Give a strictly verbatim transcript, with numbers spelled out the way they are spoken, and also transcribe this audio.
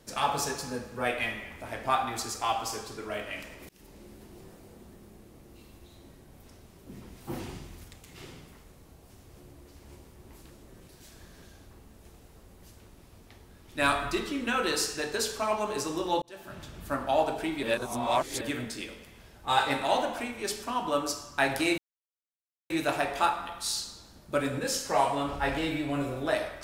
is opposite to the right angle. The hypotenuse is opposite to the right angle. Now, did you notice that this problem is a little different from all the previous problems given to you? Uh, in all the previous problems, I gave you the hypotenuse, but in this problem, I gave you one of the legs.